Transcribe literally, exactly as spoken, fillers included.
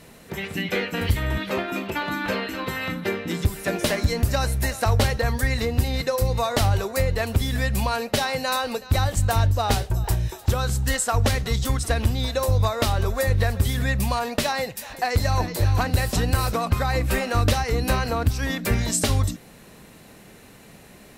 The youth them saying justice are where them really need overall. The way them deal with mankind, all my gal start bad. Justice are where the youths them need overall. The way them deal with mankind. Hey yo, and then she not go cry for no guy in a no three-piece suit.